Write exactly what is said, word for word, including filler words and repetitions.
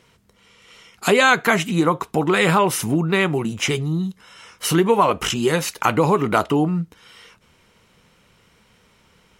A já každý rok podléhal svůdnému líčení, sliboval příjezd a dohodl datum,